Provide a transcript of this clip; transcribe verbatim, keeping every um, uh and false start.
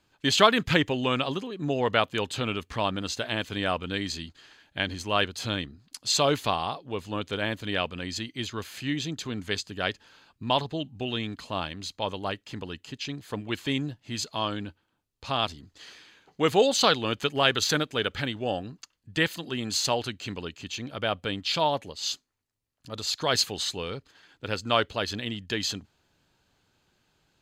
The Australian people learn a little bit more about the alternative Prime Minister, Anthony Albanese, and his Labor team. So far, we've learnt that Anthony Albanese is refusing to investigate multiple bullying claims by the late Kimberley Kitching from within his own party. We've also learnt that Labor Senate leader Penny Wong definitely insulted Kimberley Kitching about being childless, a disgraceful slur that has no place in any decent